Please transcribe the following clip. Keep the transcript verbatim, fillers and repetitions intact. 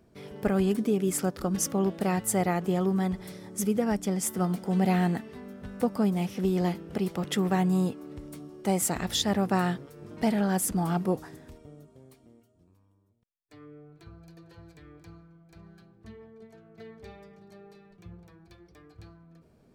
Projekt je výsledkom spolupráce Rádia Lumen s vydavateľstvom Qumrán. Pokojné chvíle pri počúvaní. Téza Afšarová, Perla z Moabu.